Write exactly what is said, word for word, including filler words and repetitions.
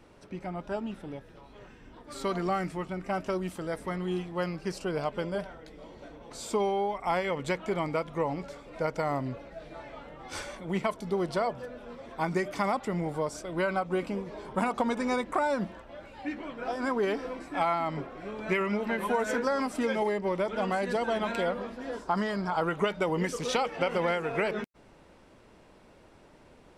Speaker cannot tell me if I left. So the law enforcement can't tell me if I left when we when history happened there. So I objected on that ground that um, we have to do a job, and they cannot remove us. We are not breaking, we're not committing any crime. Anyway, um, they removed me forcibly. I don't feel no way about that. That's my job, I don't care. I mean, I regret that we missed the shot. That's the way I regret.